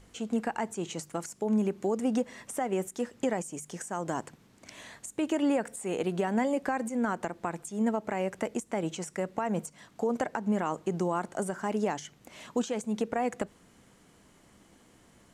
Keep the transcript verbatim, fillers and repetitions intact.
защитника Отечества вспомнили подвиги советских и российских солдат. Спикер лекции – региональный координатор партийного проекта «Историческая память» контр-адмирал Эдуард Захарьяш. Участники проекта